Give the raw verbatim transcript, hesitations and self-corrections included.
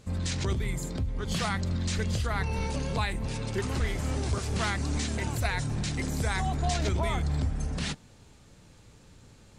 Release, retract, contract, light, decrease, refract, intact, exact, delete.